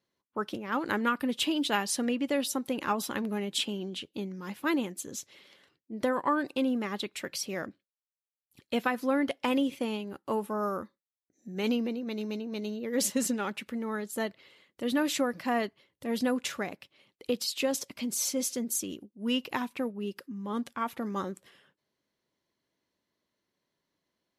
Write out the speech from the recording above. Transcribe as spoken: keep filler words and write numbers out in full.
working out, and I'm not going to change that. So maybe there's something else I'm going to change in my finances. There aren't any magic tricks here. If I've learned anything over many, many, many, many, many years as an entrepreneur, it's that there's no shortcut. There's no trick. It's just a consistency week after week, month after month,